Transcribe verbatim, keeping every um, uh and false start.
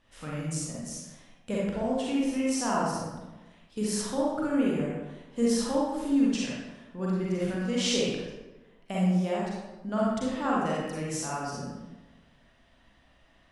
For instance, get Poultry three thousand. His whole career, his whole future would be differently shaped, and yet not to have that three thousand.